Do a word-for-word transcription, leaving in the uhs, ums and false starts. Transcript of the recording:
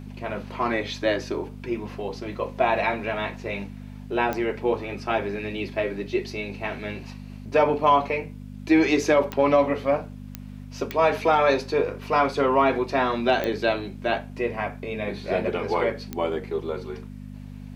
kind of punish their sort of people for. So we've got bad Amdram acting, lousy reporting and typos in the newspaper, the gypsy encampment, double parking, do-it-yourself pornographer, supplied flowers to flowers to a rival town. That is um that did have you know. Ended up why, why they killed Leslie.